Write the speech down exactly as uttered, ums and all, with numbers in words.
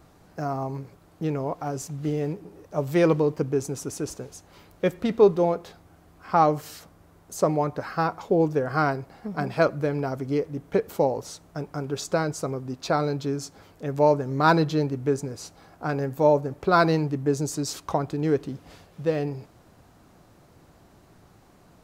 um, you know, as being available to business assistance. If people don't have someone to ha hold their hand mm-hmm. and help them navigate the pitfalls and understand some of the challenges involved in managing the business and involved in planning the business's continuity, then